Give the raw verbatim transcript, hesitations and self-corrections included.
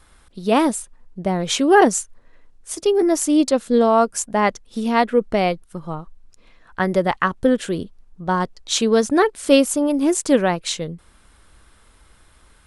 Yes, there she was, sitting on a seat of logs that he had repaired for her, under the apple tree, but she was not facing in his direction.